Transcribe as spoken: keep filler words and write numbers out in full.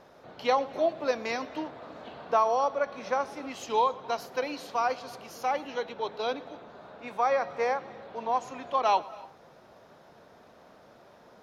que é um complemento da obra que já se iniciou, das três faixas que saem do Jardim Botânico e vai até o nosso litoral.